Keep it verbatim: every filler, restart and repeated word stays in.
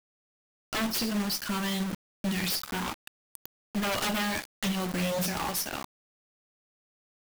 oats are the most common nurse crop, though other annual grains are also